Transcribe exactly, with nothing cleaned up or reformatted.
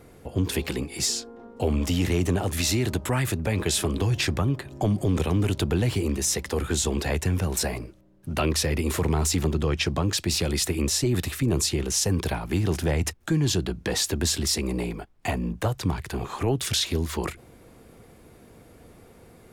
ontwikkeling is. Om die reden adviseren de private bankers van Deutsche Bank om onder andere te beleggen in de sector gezondheid en welzijn. Dankzij de informatie van de Deutsche Bank-specialisten in zeventig financiële centra wereldwijd kunnen ze de beste beslissingen nemen. En dat maakt een groot verschil voor